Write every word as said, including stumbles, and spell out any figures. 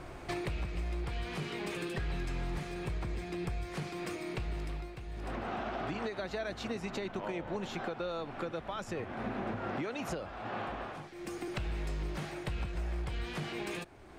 Din degajarea, cine ziceai tu că e bun și că dă, că dă pase? Ioniță!